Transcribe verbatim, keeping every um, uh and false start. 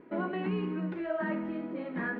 For me, you feel like cheating and